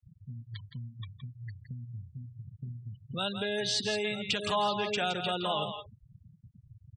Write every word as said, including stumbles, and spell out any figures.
من به عشق این که خواب کربلا